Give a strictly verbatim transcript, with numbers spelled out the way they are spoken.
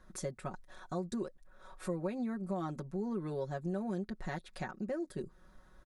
said Trot. "I'll do it, for when you're gone the Boolooroo will have no one to patch Cap'n Bill to."